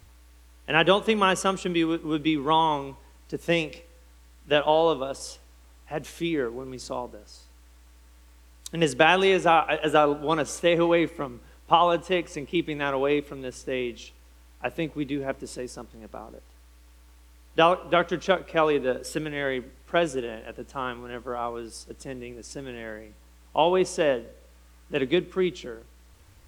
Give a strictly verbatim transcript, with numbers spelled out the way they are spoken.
And I don't think my assumption be, would be wrong to think that all of us had fear when we saw this. And as badly as I, as I want to stay away from politics and keeping that away from this stage, I think we do have to say something about it. Doctor Chuck Kelly, the seminary president at the time, whenever I was attending the seminary, always said that a good preacher